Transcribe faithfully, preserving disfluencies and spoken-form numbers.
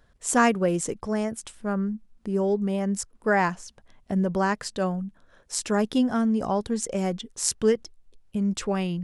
Sideways it glanced from the old man's grasp, and the black stone, striking on the altar's edge, split in twain.